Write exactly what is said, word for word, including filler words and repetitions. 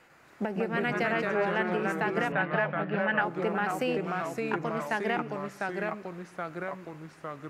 Bagaimana, bagaimana cara jualan di Instagram, Instagram bagaimana optimasi, optimasi akun Instagram, akun Instagram, akun Instagram, akun Instagram.